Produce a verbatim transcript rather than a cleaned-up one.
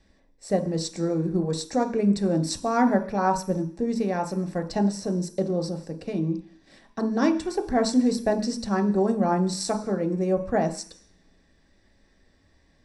said Miss Drew, who was struggling to inspire her class with enthusiasm for Tennyson's Idylls of the King. "A knight was a person who spent his time going round succouring the oppressed."